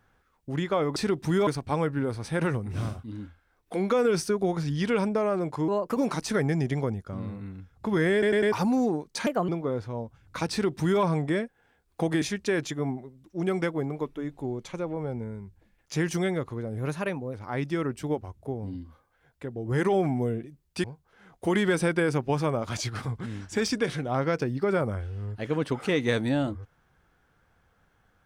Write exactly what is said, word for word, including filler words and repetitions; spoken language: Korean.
우리가 여기를 부여해서 방을 빌려서 새를 놓나 음. 공간을 쓰고 거기서 일을 한다라는 그, 뭐, 그건 가치가 있는 일인 거니까 음. 그 외에 아무 차이가 없는 거여서 가치를 부여한 게 거기에 실제 지금 운영되고 있는 것도 있고 찾아보면은 제일 중요한 게 그거잖아요. 여러 사람이 모여서 아이디어를 주고받고 음. 뭐 외로움을 고립의 세대에서 벗어나가지고 음. 새 시대를 나아가자 이거잖아요. 아, 그러니까 뭐 좋게 얘기하면